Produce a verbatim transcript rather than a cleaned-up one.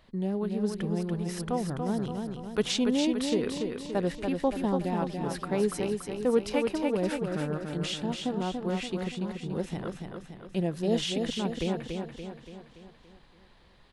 know what he was doing when he stole her money. But she knew, too, that if people found out he was crazy, they would take him away from her and shut him up where she could not be with him, in a wish she could not bear.